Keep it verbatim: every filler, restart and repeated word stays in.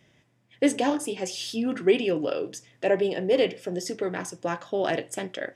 This galaxy has huge radial lobes that are being emitted from the supermassive black hole at its center,